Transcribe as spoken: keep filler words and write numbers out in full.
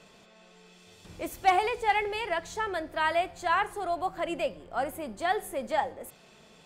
इस पहले चरण में रक्षा मंत्रालय चार सौ रोबो खरीदेगी और इसे जल्द से जल्द